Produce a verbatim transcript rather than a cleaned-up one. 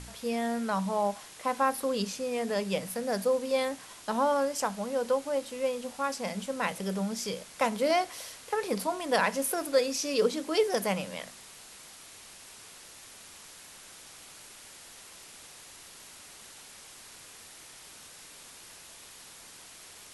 片，然后开发出一系列的衍生的周边，然后小朋友都会去愿意去花钱去买这个东西，感觉他们挺聪明的，而且设置了一些游戏规则在里面。